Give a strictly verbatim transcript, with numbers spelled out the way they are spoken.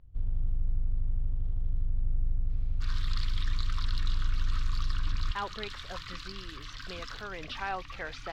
Outbreaks of disease may occur in child care settings.